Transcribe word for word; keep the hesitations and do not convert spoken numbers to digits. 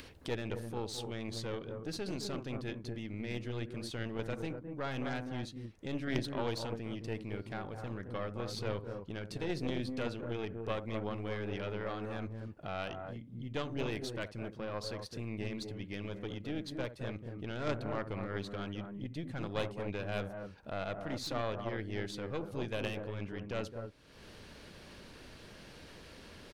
get into full swing. So this isn't something to, to be majorly concerned with. I think Ryan Matthews' injury is always something you take into account with him regardless. So, you know, today's news doesn't really bug me one way or the other on him. Uh, you, you don't really expect him to play all sixteen games to begin with, but you do expect him, you know, now that DeMarco Murray's gone, you, you do kind of like him to have uh, a pretty solid year here. So hopefully that ankle injury does